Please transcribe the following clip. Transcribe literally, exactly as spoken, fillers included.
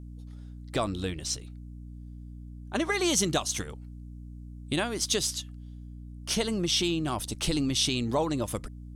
gun lunacy. And it really is industrial. You know, it's just killing machine after killing machine rolling off a